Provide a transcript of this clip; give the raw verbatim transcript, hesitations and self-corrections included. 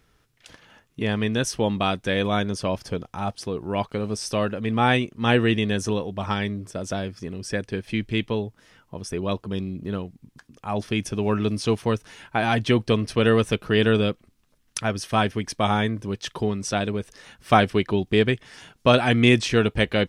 Yeah, I mean, this One Bad Day line is off to an absolute rocket of a start. I mean, my, my reading is a little behind, as I've, you know, said to a few people, obviously welcoming, you know, Alfie to the world and so forth. I, I joked on Twitter with the creator that I was five weeks behind, which coincided with five-week-old baby. But I made sure to pick out